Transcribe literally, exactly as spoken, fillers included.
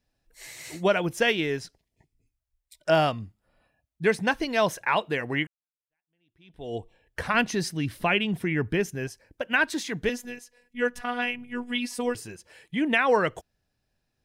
what I would say is, um, there's nothing else out there where you're many people consciously fighting for your business, but not just your business, your time, your resources. You now are a